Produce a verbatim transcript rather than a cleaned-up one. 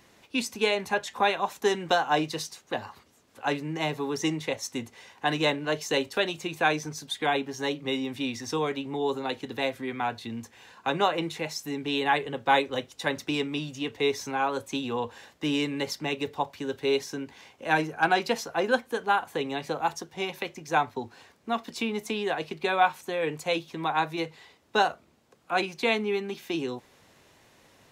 Used to get in touch quite often, but I just, well, I never was interested. And again, like I say, twenty-two thousand subscribers and eight million views is already more than I could have ever imagined. I'm not interested in being out and about, like trying to be a media personality or being this mega popular person. I, and I just, I looked at that thing and I thought, that's a perfect example. An opportunity that I could go after and take and what have you. But I genuinely feel